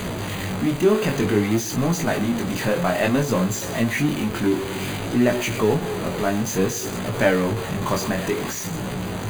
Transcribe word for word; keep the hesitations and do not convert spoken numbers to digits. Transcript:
Retail categories most likely to be hurt by Amazon's entry include electrical, appliances, apparel, and cosmetics.